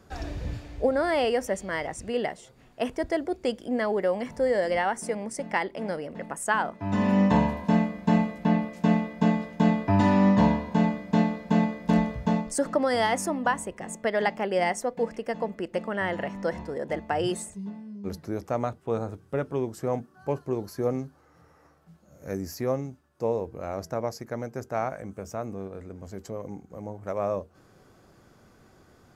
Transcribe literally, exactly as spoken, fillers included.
Uno de ellos es Madras Village. Este hotel boutique inauguró un estudio de grabación musical en noviembre pasado. Sus comodidades son básicas, pero la calidad de su acústica compite con la del resto de estudios del país. El estudio está más, puedes hacer preproducción, postproducción, edición, todo. Está básicamente está empezando. Hemos hecho, hemos grabado